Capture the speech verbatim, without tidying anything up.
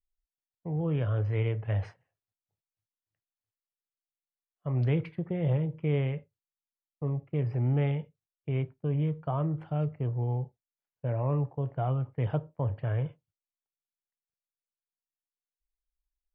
वो यहाँ ज़ेर बहस है। हम देख चुके हैं कि उनके ज़िम्मे एक तो ये काम था कि वो फ़िरौन को दावत हक़ पहुँचाएँ,